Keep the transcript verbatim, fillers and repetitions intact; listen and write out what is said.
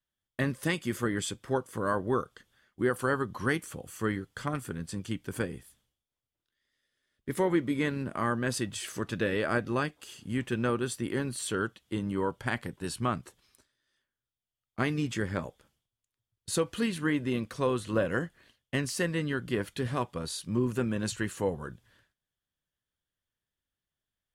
And thank you for your support for our work. We are forever grateful for your confidence in Keep the Faith. Before we begin our message for today, I'd like you to notice the insert in your packet this month. I need your help. So please read the enclosed letter and send in your gift to help us move the ministry forward.